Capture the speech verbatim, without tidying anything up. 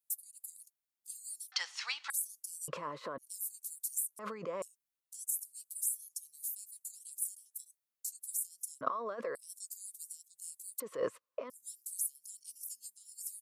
to three percent cash on every day. All other purchases and